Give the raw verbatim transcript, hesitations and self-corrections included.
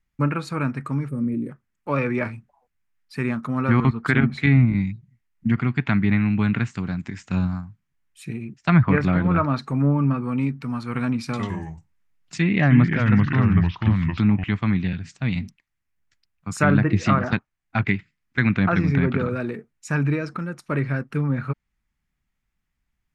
Buen restaurante con mi familia o de viaje. Serían como las Yo dos creo opciones. que, yo creo que también en un buen restaurante está, Sí. está Y mejor, es la como la verdad. más común, más bonito, más organizado. Claro. Sí, además Sí, que estás además que con además tu, con tu los... núcleo familiar, está bien. Ok, la que Saldría, sigue. Ahora, sal- Ok, pregúntame, así sigo pregúntame, yo, perdón. dale. ¿Saldrías con la expareja de tu mejor?